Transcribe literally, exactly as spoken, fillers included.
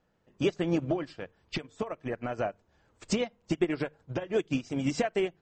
если не больше, чем сорок лет назад, в те, теперь уже далекие семидесятые,